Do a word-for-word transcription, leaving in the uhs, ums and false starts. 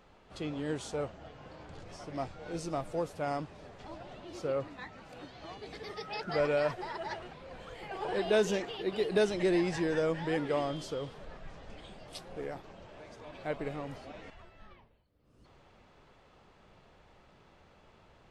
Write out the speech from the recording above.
fifteen years, so this is my, this is my fourth time. So, but uh, it doesn't it, get, it doesn't get easier though being gone. So, but yeah, happy to home.